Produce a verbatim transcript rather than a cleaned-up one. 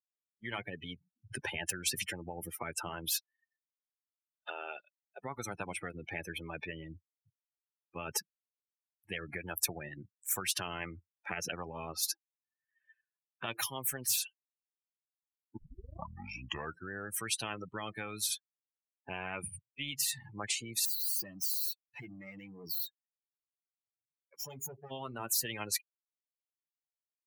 you're not going to beat the Panthers if you turn the ball over five times. Uh, the Broncos aren't that much better than the Panthers, in my opinion, but they were good enough to win. First time Pats ever lost. Uh, conference dark career. First time the Broncos have beat my Chiefs since Peyton Manning was playing football and not sitting on his